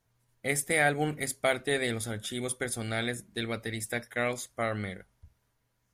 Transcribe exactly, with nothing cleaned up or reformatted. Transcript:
Este álbum es parte de los archivos personales del baterista Carl Palmer.